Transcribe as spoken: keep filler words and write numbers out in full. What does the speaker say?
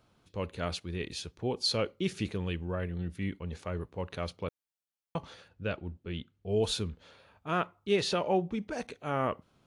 podcast without your support. So if you can leave a rating and review on your favourite podcast platform, that would be awesome. Uh, yeah, so I'll be back uh,